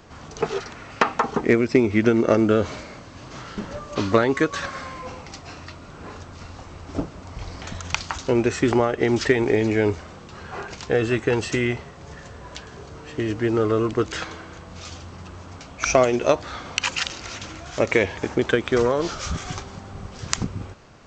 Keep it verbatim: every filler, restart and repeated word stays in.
Everything hidden under a blanket. And this is my M ten engine. As you can see, she's been a little bit shined up. Okay, let me take you around.